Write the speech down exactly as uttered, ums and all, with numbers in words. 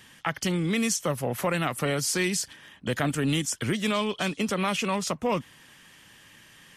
Acting Minister for Foreign Affairs says the country needs regional and international support.